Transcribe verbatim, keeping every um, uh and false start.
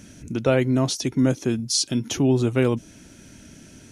The diagnostic methods and tools available